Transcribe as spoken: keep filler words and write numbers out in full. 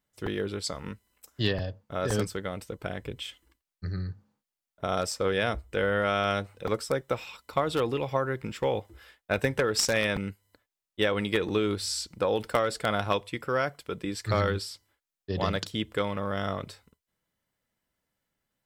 three years or something. Yeah. Uh, since we got into the package. Mm-hmm. Uh, so yeah, they're. Uh, it looks like the cars are a little harder to control. I think they were saying, yeah, when you get loose, the old cars kind of helped you correct, but these cars mm-hmm. want to keep going around.